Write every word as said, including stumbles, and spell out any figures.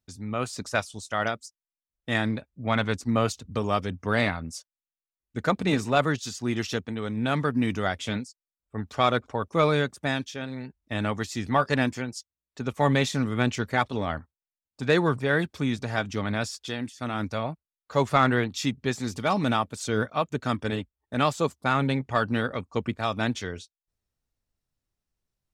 most successful startups and one of its most beloved brands. The company has leveraged its leadership into a number of new directions, from product portfolio expansion and overseas market entrance to the formation of a venture capital arm. Today, we're very pleased to have join us James Finanto, co-founder and chief business development officer of the company, and also founding partner of Copital Ventures.